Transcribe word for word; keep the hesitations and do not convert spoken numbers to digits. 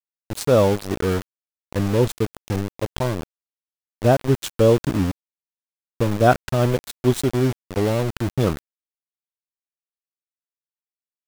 themselves the earth, and most of the kings upon it. That which fell to each, from that time exclusively belonged to him.